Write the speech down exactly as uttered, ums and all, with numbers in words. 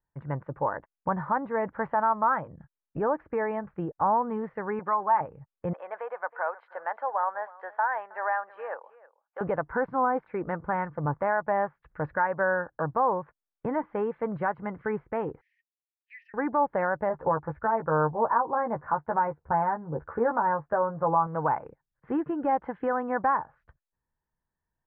Management support, one hundred percent online. You'll experience the all-new Cerebral Way, an innovative approach to mental wellness designed around you. You'll get a personalized treatment plan from a therapist, prescriber, or both in a safe and judgment-free space. Your Cerebral therapist or prescriber will outline a customized plan with clear milestones along the way, so you can get to feeling your best.